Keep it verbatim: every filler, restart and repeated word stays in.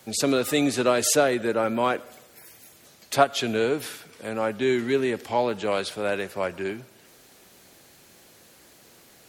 And some of the things that I say that I might touch a nerve, and I do really apologise for that if I do.